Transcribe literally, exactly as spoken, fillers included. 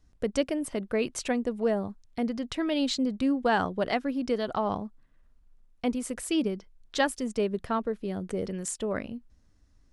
But Dickens had great strength of will and a determination to do well whatever he did at all, and he succeeded just as David Copperfield did in the story.